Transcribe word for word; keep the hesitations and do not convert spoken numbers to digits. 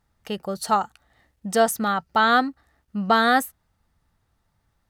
छ, जसमा पाम, बाँस